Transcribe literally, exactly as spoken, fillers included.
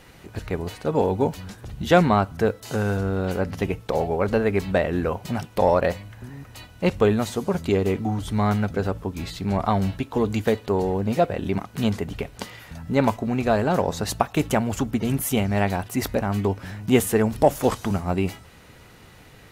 perché costa poco. Giammat, eh, guardate che togo, guardate che bello, un attore. E poi il nostro portiere Guzman, preso a pochissimo, ha un piccolo difetto nei capelli, ma niente di che. Andiamo a comunicare la rosa e spacchettiamo subito insieme, ragazzi, sperando di essere un po' fortunati.